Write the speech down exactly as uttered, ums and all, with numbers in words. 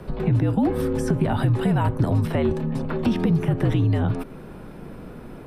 im Beruf sowie auch im privaten Umfeld. Ich bin Katharina.